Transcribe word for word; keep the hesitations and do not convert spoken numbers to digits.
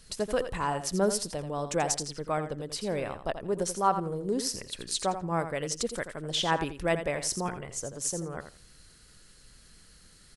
The footpaths, most of them well-dressed as regarded the material, but with a slovenly looseness which struck Margaret as different from the shabby, threadbare smartness of a similar